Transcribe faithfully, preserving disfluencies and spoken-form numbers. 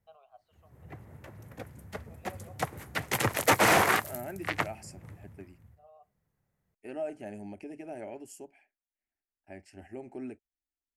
انا عندي فكره احسن في الحته دي. ايه رايك؟ يعني هما كده كده هيقعدوا الصبح، هيتشرح لهم كل